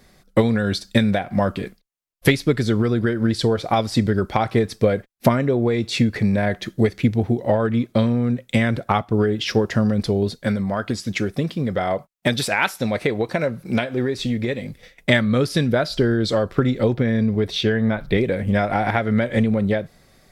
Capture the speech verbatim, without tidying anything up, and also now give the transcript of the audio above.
owners in that market. Facebook is a really great resource, obviously BiggerPockets, but find a way to connect with people who already own and operate short-term rentals in the markets that you're thinking about, and just ask them like, hey, what kind of nightly rates are you getting? And most investors are pretty open with sharing that data. You know, I haven't met anyone yet